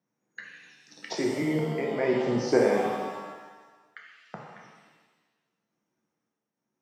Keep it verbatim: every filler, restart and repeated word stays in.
to whom it may concern.